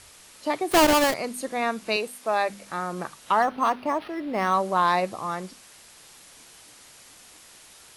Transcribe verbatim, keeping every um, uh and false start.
Check us out on our Instagram, Facebook. Um, our podcasts are now live on